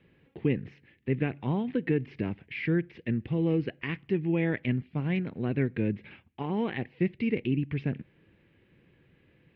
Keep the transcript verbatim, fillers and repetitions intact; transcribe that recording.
Quince. They've got all the good stuff, shirts and polos, activewear, and fine leather goods, all at fifty to eighty percent